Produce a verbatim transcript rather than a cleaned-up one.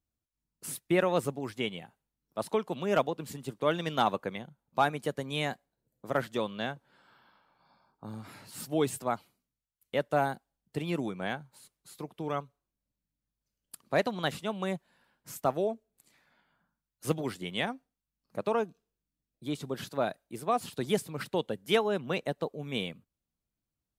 с первого заблуждения. Поскольку мы работаем с интеллектуальными навыками, память — это не врожденное э, свойство, это тренируемая структура. Поэтому начнем мы с того заблуждения, которое есть у большинства из вас, что если мы что-то делаем, мы это умеем.